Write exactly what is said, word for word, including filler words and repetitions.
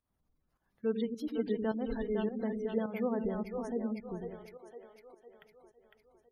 L'objectif est de permettre à des jeunes d'accéder un jour à des responsabilités.